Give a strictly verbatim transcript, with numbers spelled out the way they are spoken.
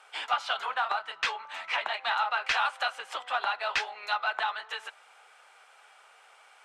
Was schon unerwartet dumm, kein Nightmare, aber krass, das ist Suchtverlagerung, aber damit ist es